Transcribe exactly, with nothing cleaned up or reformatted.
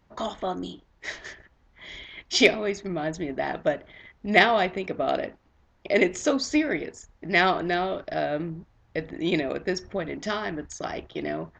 cough on me. She always reminds me of that, but now I think about it, and it's so serious. Now, now, um, at, you know, at this point in time, it's like, you know,